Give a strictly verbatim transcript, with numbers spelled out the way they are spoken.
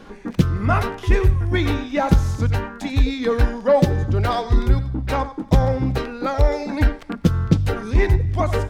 My curiosity arose and I looked up on the line. It was